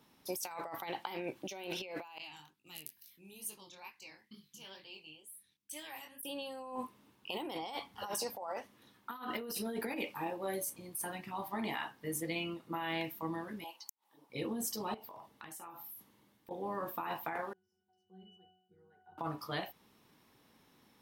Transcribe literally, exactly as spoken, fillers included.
from Style Girlfriend. I'm joined here by uh, my musical director, Taylor Davies. Taylor, I haven't seen you in a minute. How was your fourth? Um, it was really great. I was in Southern California visiting my former roommate. It was delightful. I saw four or five fireworks displays. Like, we were like up on a cliff.